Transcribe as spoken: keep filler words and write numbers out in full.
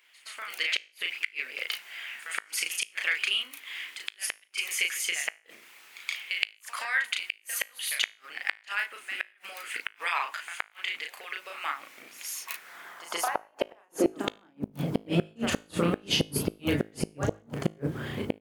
from the Jesuit period, from sixteen thirteen to seventeen sixty-seven. It is carved in siltstone, a type of metamorphic rock found in the Cordoba Mountains. Despite the passing time and many transformations the university went through,